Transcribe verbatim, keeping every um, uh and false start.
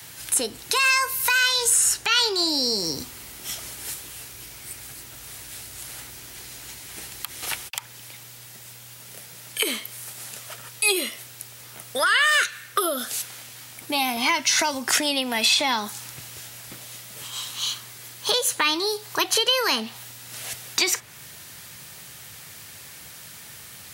to go find Spiny. Man, I had trouble cleaning my shell. Hey, Spiny, what you doing? Just